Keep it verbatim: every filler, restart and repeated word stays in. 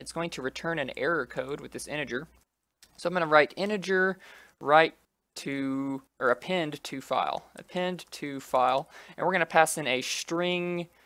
it's going to return an error code with this integer. So I'm going to write integer write to, or append to file, append to file, and we're going to pass in a string